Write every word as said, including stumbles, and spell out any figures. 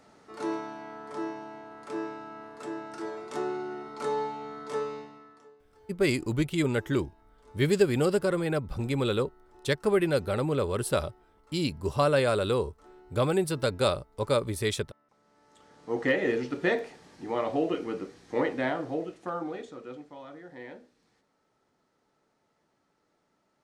పై ఉబికియున్నట్లు వివిధ వినోదకరమైన భంగిమలలో చెక్కబడిన గణముల వరుస ఈ గుహాలయాలలో గమనించదగ్గ ఒక విశేషత. Okay, there's the pick. You want to hold it with the point down, hold it firmly so it doesn't fall out of your hand.